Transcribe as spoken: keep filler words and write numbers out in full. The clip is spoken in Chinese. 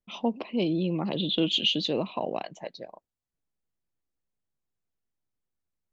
好配音吗？还是就只是觉得好玩才这样？